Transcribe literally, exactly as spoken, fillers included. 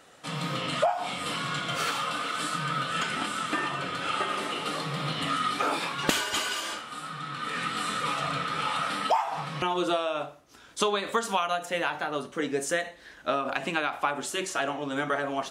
I was uh so wait first of all I'd like to say that I thought that was a pretty good set. uh, I think I got five or six. I don't really remember. I haven't watched